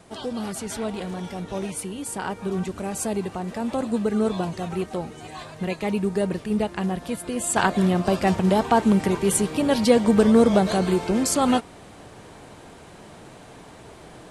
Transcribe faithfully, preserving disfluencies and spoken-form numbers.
Satu mahasiswa diamankan polisi saat berunjuk rasa di depan kantor Gubernur Bangka Belitung. Mereka diduga bertindak anarkistis saat menyampaikan pendapat mengkritisi kinerja Gubernur Bangka Belitung selama